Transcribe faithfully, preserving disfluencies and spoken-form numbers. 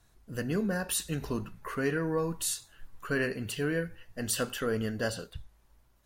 The new maps include crater roads, crater interior, and subterranean desert.